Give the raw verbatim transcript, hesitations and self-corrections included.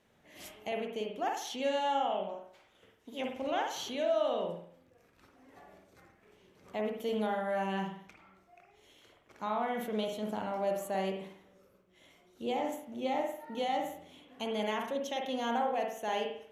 Everything bless you. You bless you. Everything, our, uh, all our information's on our website. Yes, yes, yes. And then after checking out our website,